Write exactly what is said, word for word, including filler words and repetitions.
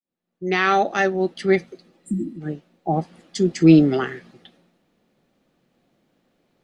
Now I will drift off to dreamland.